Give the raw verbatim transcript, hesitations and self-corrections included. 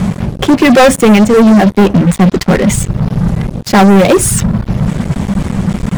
"Keep your boasting until you have beaten," said the Tortoise. "Shall we race?"